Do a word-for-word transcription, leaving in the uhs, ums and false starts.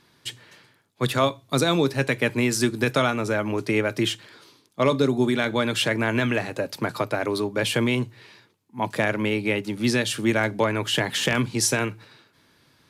Hogyha az elmúlt heteket nézzük, de talán az elmúlt évet is, a labdarúgó világbajnokságnál nem lehetett meghatározóbb esemény, akár még egy vizes világbajnokság sem, hiszen